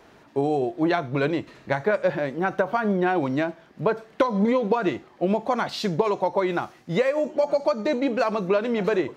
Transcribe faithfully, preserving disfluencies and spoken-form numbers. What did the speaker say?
o o ya gbolo ni ga ke nya tefa nya wonya be togbio gbode o mo kona shigbolo kokko yina ye o pokoko de bibla me gbolo ni mi bede